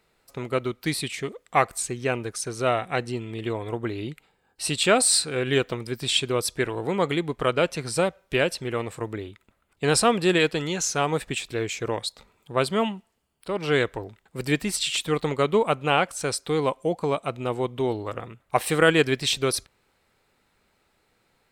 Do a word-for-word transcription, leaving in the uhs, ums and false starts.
В том году тысячу акций Яндекса за один миллион рублей. Сейчас, летом две тысячи двадцать первого, вы могли бы продать их за пять миллионов рублей. И на самом деле это не самый впечатляющий рост. Возьмем тот же Apple. В две тысячи четвёртом году одна акция стоила около одного доллара, а в феврале две тысячи двадцать первого